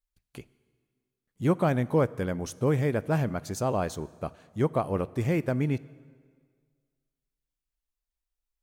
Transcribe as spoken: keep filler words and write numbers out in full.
Jokainen koettelemus toi heidät lähemmäksi salaisuutta, joka odotti heitä minit.